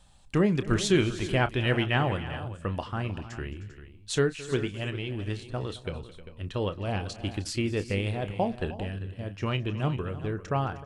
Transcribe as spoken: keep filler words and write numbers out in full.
During the pursuit, the captain every now and then, from behind a tree, searched for the enemy with his telescope, until at last he could see that they had halted and had joined a number of their tribe.